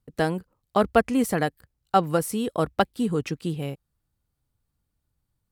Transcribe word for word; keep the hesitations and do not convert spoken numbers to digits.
تنگ اور پتلی سڑک اب وسیع اور پکی ہو چکی ہے ۔